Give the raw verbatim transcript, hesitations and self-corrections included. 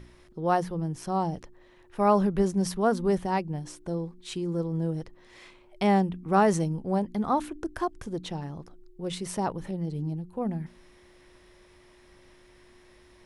The wise woman saw it, for all her business was with Agnes, though she little knew it, and, rising, went and offered the cup to the child, where she sat with her knitting in a corner.